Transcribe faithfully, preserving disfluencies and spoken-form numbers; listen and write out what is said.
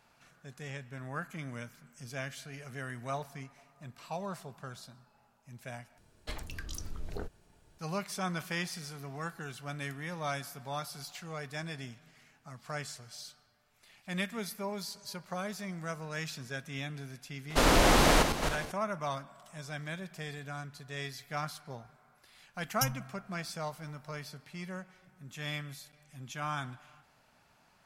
that they had been working with is actually a very wealthy and powerful person, in fact. The looks on the faces of the workers when they realized the boss's true identity are priceless. And it was those surprising revelations at the end of the T V that I thought about as I meditated on today's gospel. I tried to put myself in the place of Peter and James and John